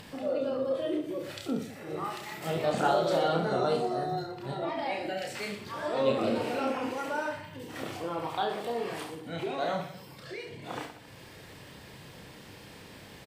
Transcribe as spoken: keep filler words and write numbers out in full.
Ay, kaprado sa kamay. Ay, ito na skin. Makal ito. Tayo.